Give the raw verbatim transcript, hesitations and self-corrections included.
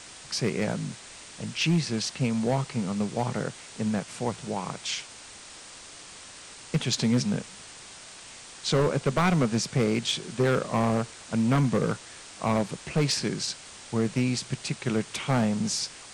six a.m., and Jesus came walking on the water in that fourth watch. Interesting, isn't it? So at the bottom of this page, there are a number of places where these particular times